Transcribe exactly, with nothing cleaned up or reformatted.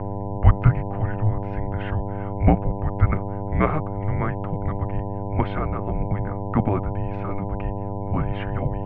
ꯕꯨꯠꯙꯒꯤ ꯈꯣꯔꯤꯔꯣꯜꯁꯤꯡꯗꯁꯨ ꯃꯄꯨ ꯕꯨꯠꯙꯅ ꯉꯥꯏꯍꯥꯛ ꯅꯨꯡꯉꯥꯏꯊꯣꯛꯅꯕꯒꯤ ꯃꯁꯥꯟꯅ ꯑꯃ ꯑꯣꯏꯅ ꯀꯕꯥꯗꯗꯤ ꯁꯥꯟꯅꯕꯒꯤ ꯋꯥꯔꯤꯁꯨ ꯌꯥꯎꯏ꯫